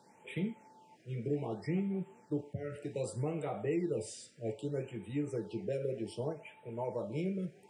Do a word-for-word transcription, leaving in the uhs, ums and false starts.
Sim, em Brumadinho, do Parque das Mangabeiras, aqui na divisa de Belo Horizonte com Nova Lima.